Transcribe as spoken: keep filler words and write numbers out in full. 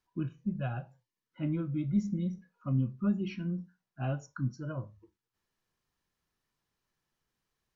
will see that, and you'll be dismissed from your position as counselor.